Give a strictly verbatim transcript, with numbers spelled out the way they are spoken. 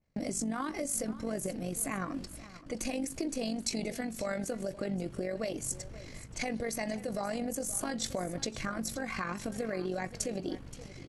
is not as simple as it may sound. The tanks contain two different forms of liquid nuclear waste. ten percent of the volume is a sludge form, which accounts for half of the radioactivity.